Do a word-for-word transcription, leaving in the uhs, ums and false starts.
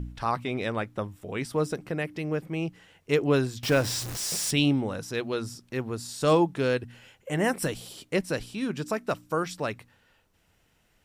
talking and like the voice wasn't connecting with me. It was just seamless. It was it was so good, and that's a it's a huge. It's like the first like